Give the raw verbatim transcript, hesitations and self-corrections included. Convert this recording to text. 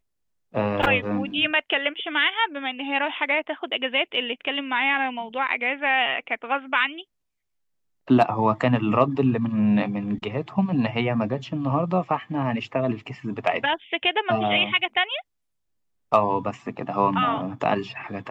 طيب آه ودي ما اتكلمش معاها بما ان هي رايحة جاية تاخد اجازات، اللي اتكلم معايا على موضوع اجازة كانت غصب عني. لا، هو كان الرد اللي من من جهتهم ان هي ما جاتش النهارده، فاحنا هنشتغل الكيسز بتاعتها. بس كده مفيش اي اه حاجة تانية؟ آه، بس كده، هو اه. ما ما اتقالش حاجه